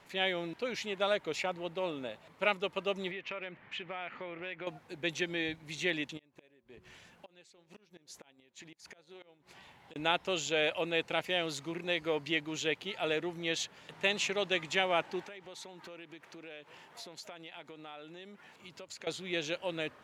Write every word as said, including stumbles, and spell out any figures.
Trafiają, to już niedaleko, Siadło Dolne. Prawdopodobnie wieczorem przy Wałachowego będziemy widzieli tnięte ryby. One są w różnym stanie, czyli wskazują na to, że one trafiają z górnego biegu rzeki, ale również ten środek działa tutaj, bo są to ryby, które są w stanie agonalnym i to wskazuje, że one